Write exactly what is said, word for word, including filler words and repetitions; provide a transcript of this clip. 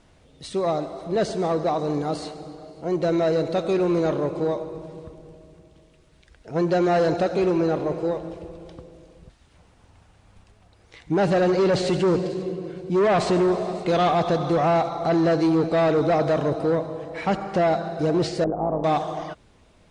سؤال: نسمع بعض الناس عندما ينتقل من الركوع عندما ينتقل من الركوع مثلا إلى السجود يواصل قراءة الدعاء الذي يقال بعد الركوع حتى يمس الأرض